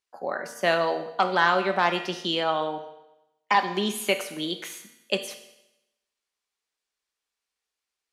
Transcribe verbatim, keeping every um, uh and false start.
core. So allow your body to heal at least six weeks. It's